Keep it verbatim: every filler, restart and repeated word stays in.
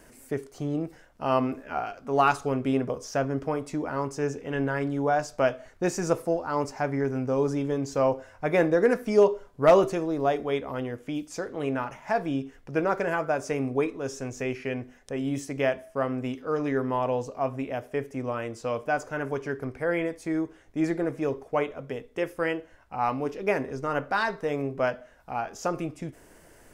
fifteen. Um, uh, the last one being about seven point two ounces in a nine U S, but this is a full ounce heavier than those even. So again, they're going to feel relatively lightweight on your feet, certainly not heavy, but they're not going to have that same weightless sensation that you used to get from the earlier models of the F fifty line. So if that's kind of what you're comparing it to, these are going to feel quite a bit different, um, which again is not a bad thing, but uh, something to